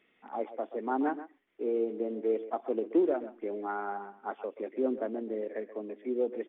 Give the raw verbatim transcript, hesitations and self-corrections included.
a esta semana, eh, dende Espazo Lectura, que é unha asociación tamén de reconocido